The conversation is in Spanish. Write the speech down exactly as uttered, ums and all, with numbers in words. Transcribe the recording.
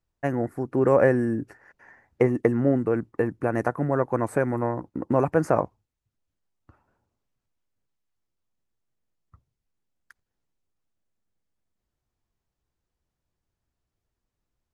en un futuro el, el, el mundo, el, el planeta como lo conocemos, ¿no, no no lo has pensado?